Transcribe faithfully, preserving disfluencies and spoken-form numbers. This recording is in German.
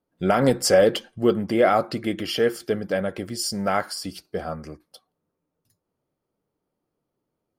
Lange Zeit wurden derartige Geschäfte mit einer gewissen Nachsicht behandelt.